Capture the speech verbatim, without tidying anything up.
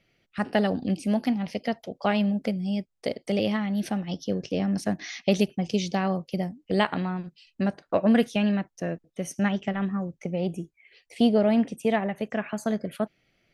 حتى لو انت ممكن على فكرة توقعي ممكن هي ت- تلاقيها عنيفة معاكي، وتلاقيها مثلا قالت لك مالكيش دعوة وكده. لا، ما, ما ت- عمرك يعني ما ت- تسمعي كلامها وتبعدي. في جرائم كتيرة على فكرة حصلت الفترة